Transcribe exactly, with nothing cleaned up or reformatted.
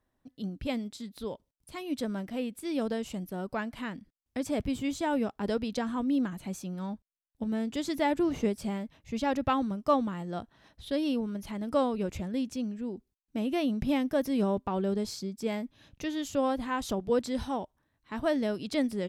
影片制作，参与者们可以自由的选择观看，而且必须是要有 Adobe 账号密码才行哦。我们就是在入学前，学校就帮我们购买了，所以我们才能够有权利进入。每一个影片各自有保留的时间，就是说它首播之后还会留一阵子的